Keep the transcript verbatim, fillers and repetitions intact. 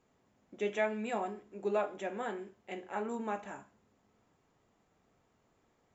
Jajangmyeon, Gulab Jamun and Alu Matar